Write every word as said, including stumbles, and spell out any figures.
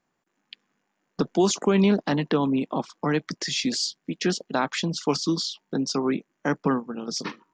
The postcranial anatomy of "Ornithischis" features adaptations for suspensory hyperrealism.